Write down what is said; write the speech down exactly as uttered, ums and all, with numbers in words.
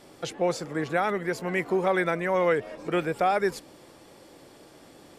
Naš posjet Ližnjanu gdje smo mi kuhali na njoj brudetadic.